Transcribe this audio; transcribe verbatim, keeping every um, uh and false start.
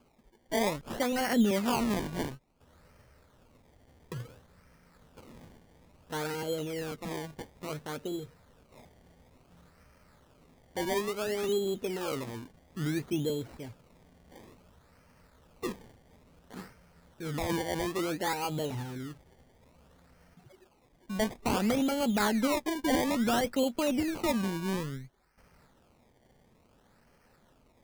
Eh, saya Yohanes. Para yung mga portatil. Tagal mo ka yung hinitin na alam. Beauty days siya. Iba mo ka nang pinagkakabalhan. Basta may mga bago akong talaga ko pwedeng sabihin.